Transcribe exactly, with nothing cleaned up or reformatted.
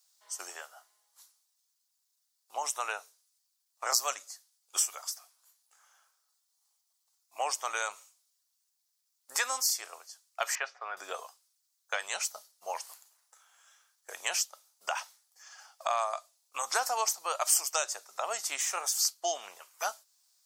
суверена. Можно ли развалить государство? Можно ли денонсировать общественный договор? Конечно, можно. Конечно, да. Но для того, чтобы обсуждать это, давайте еще раз вспомним, да,